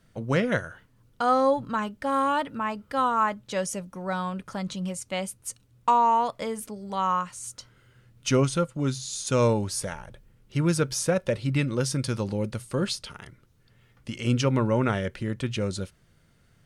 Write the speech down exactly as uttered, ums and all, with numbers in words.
Where? Oh, my God, my God, Joseph groaned, clenching his fists. All is lost. Joseph was so sad. He was upset that he didn't listen to the Lord the first time. The angel Moroni appeared to Joseph.